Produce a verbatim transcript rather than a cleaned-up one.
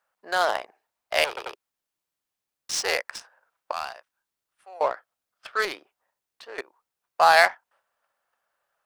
nine, eight, six, five, four, three, two, fire.